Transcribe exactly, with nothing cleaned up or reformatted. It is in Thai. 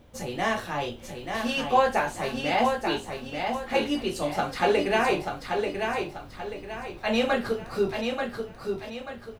ใส่หน้าใครใส่หน้าพี่ก็จะใส่แมสปิดใส่แมสให้พี่ปิดสองสามชั้นเลยก็ได้สามชั้นเลยก็ได้สามชั้นเลยก็ได้อันนี้มันคือคืออันนี้มันคือคืออันนี้มันคือ